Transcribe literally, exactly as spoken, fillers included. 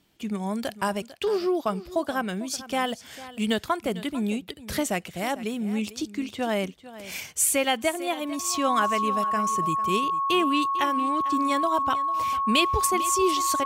du monde, avec toujours un programme musical d'une trentaine de minutes, très agréable et multiculturel. C'est la dernière émission avant les vacances d'été, et oui, en août, il n'y en aura pas. Mais pour celle-ci, je serai